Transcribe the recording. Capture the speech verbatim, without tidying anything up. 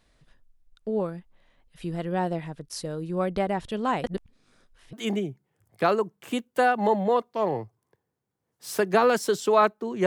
Or, if you had rather have it so, you are dead after life. Ini, kalau kita memotong segala sesuatu yang